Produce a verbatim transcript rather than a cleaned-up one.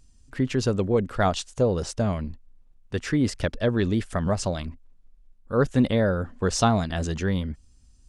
Creatures of the wood crouched still as stone. The trees kept every leaf from rustling. Earth and air were silent as a dream.